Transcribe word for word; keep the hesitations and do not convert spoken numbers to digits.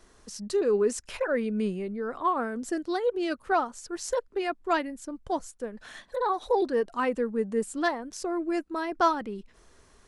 do is carry me in your arms and lay me across or set me upright in some postern, and I'll hold it either with this lance or with my body.